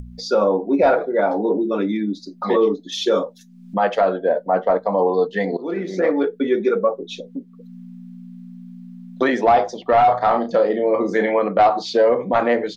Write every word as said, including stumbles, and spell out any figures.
So we got to figure out what we're going to use to close the show. Might try to do that. Might try to come up with a little jingle. What do you say with, for your Get a Bucket show? Please like, subscribe, comment, tell anyone who's anyone about the show. My name is